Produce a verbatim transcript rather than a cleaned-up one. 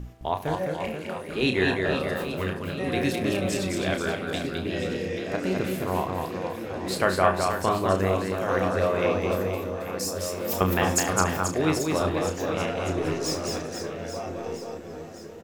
author, creator, one of the biggest memes to ever be. I think the Throng started off fun-loving, party-going, from Matt's Comics Boys Club.